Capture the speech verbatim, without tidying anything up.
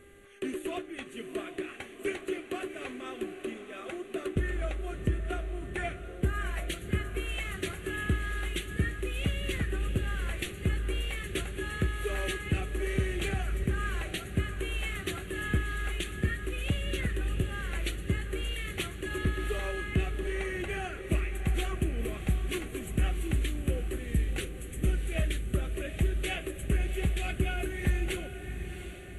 E sobe devagar, se te bata maluquinha, o também eu vou te dar porque dói, o tapinha não dói, o tapinha não dói, o tapinha não dói. Só o tapinha dói, o tapinha não dói, o tapinha não dói, o tapinha não dói. Só o tapinha vai, glamurosa, nos braços do ombrinho, naquele pra frente desce, vem devagarinho.